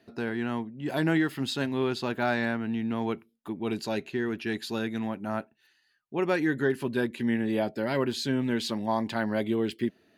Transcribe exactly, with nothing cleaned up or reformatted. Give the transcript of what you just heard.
there. You know, I know you're from Saint Louis like I am, and you know what what it's like here with Jake's Leg and whatnot. What about your Grateful Dead community out there? I would assume there's some longtime regulars, people